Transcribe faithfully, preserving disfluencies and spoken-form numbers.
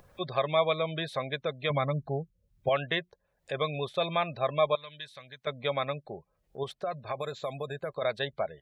ଧର୍ମାବଲମ୍ବୀ ସଙ୍ଗୀତଜ୍ଞମାନଙ୍କୁ ପଣ୍ଡିତ ଏବଂ ମୁସଲମାନ ଧର୍ମାବଲମ୍ବୀ ସଙ୍ଗୀତଜ୍ଞମାନଙ୍କୁ ଉସ୍ତାଦ ଭାବରେ ସମ୍ବୋଧିତ କରାଯାଇପାରେ।